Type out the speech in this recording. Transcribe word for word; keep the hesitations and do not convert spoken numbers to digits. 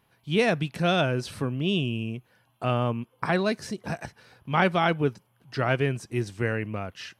Yeah, because for me, um, I like see, uh, my vibe with drive-ins is very much